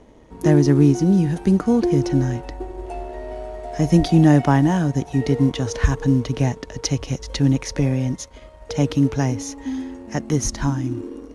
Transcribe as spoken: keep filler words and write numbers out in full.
There is a reason you have been called here tonight. I think you know by now that you didn't just happen to get a ticket to an experience taking place at this time